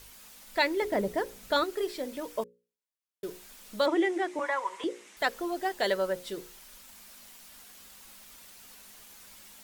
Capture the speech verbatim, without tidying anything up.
కండ్ల కనుక కాంక్రీషన్లు బహుళంగా కూడా ఉండి తక్కువగా కలవవచ్చు.